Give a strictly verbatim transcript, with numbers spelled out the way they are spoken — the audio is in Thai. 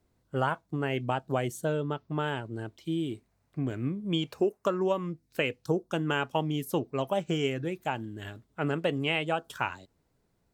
รักในบัดไวเซอร์มากๆนะครับที่เหมือนมีทุกข์ก็ร่วมเสพทุกข์กันมาพอมีสุขเราก็เฮด้วยกันนะครับอันนั้นเป็นแง่ยอดขาย